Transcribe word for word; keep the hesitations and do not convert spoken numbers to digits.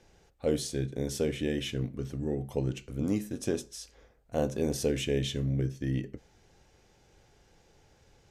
hosted in association with the Royal College of Anaesthetists and in association with the